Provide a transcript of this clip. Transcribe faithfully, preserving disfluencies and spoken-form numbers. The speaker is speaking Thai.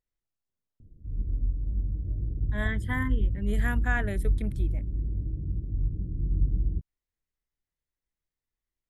อ่าใช่อันนี้ห้ามพลาดเลยซุปกิมจิเนี่ย